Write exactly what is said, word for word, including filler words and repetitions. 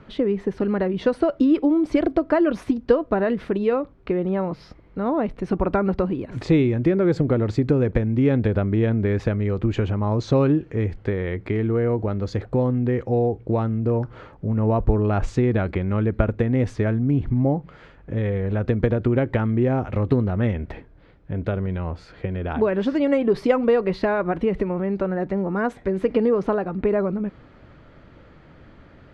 Llevé ese sol maravilloso y un cierto calorcito para el frío que veníamos, ¿no? Este, soportando estos días. Sí, entiendo que es un calorcito dependiente también de ese amigo tuyo llamado Sol, este, que luego cuando se esconde o cuando uno va por la acera que no le pertenece al mismo, eh, la temperatura cambia rotundamente en términos generales. Bueno, yo tenía una ilusión, veo que ya a partir de este momento no la tengo más. Pensé que no iba a usar la campera cuando me